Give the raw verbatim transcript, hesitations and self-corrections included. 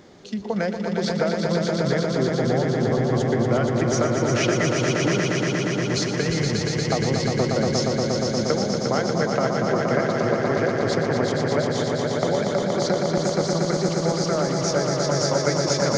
que conecta a velocidade do desenvolvimento do automóvel, da prosperidade, quem sabe quando chega no futuro, você tem avanços importantes. Então, mais uma etapa importante do projeto, sempre mais complexo. Agora, então, o processo de licitação para a gente mostrar a iniciação da inicial.